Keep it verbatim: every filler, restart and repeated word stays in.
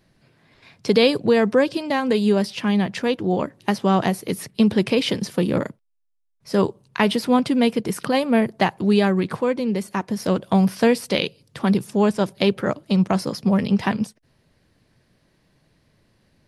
Today, we are breaking down the U S China trade war as well as its implications for Europe. So, I just want to make a disclaimer that we are recording this episode on Thursday, twenty-fourth of April in Brussels Morning Times.